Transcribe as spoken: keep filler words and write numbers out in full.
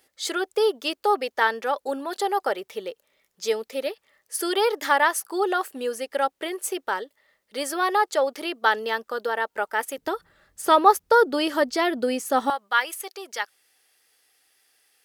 ଶ୍ରୁତି ଗୀତୋବିତାନର ଉନ୍ମୋଚନ କରିଥିଲେ, ଯେଉଁଥିରେ ସୁରେର ଧାରା ସ୍କୁଲ ଅଫ୍ ମ୍ୟୁଜିକ୍‌ର ପ୍ରିନ୍ସିପାଲ୍ ରିଜ୍‌ୱାନା ଚୌଧୁରୀ ବାନ୍ୟାଙ୍କ ଦ୍ୱାରା ପ୍ରକାଶିତ ସମସ୍ତ ଦୁଇହଜାର ଦୁଇଶହ ବାଇଶଟି ଯାକ